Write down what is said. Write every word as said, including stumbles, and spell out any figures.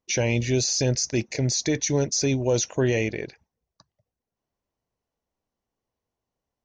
changes since the constituency was created.